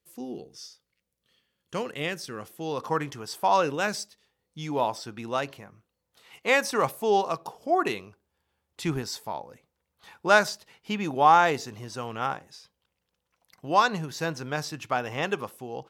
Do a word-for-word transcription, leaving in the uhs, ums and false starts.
fools. Don't answer a fool according to his folly, lest you also be like him. Answer a fool according to his folly, lest he be wise in his own eyes. One who sends a message by the hand of a fool